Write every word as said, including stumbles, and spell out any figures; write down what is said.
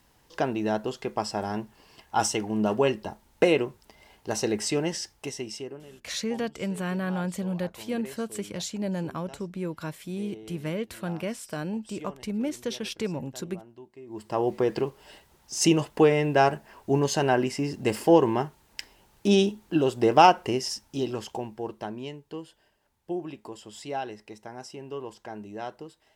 candidatos que pasarán a segunda vuelta, pero schildert in seiner neunzehnhundertvierundvierzig erschienenen Autobiografie Die Welt von gestern die optimistische Stimmung zu Beginn. Gustavo Petro sí nos pueden dar unos análisis de forma y los debates y los comportamientos públicos sociales que están haciendo los candidatos